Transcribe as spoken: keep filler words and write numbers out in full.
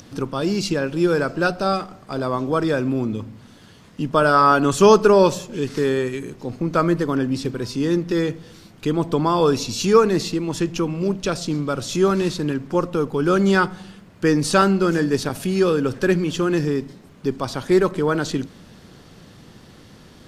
Nuestro país y al Río de la Plata a la vanguardia del mundo. Y para nosotros, este, conjuntamente con el vicepresidente, que hemos tomado decisiones y hemos hecho muchas inversiones en el puerto de Colonia, pensando en el desafío de los tres millones de, de pasajeros que van a circular.